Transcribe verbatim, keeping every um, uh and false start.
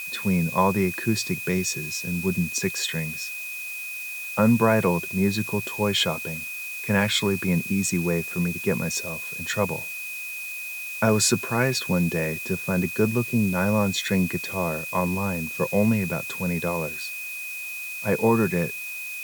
between all the acoustic basses and wooden six strings. Unbridled musical toy shopping can actually be an easy way for me to get myself in trouble. I was surprised one day to find a good-looking nylon string guitar online for only about twenty dollars. I ordered it